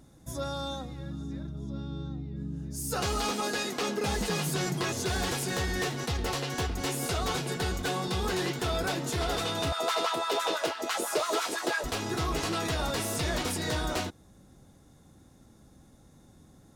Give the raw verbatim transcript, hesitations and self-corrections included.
Салам алейкум, братья, ближайся. Салам тебе, Талу и Карачай. Салам тебе, дружная Осетия.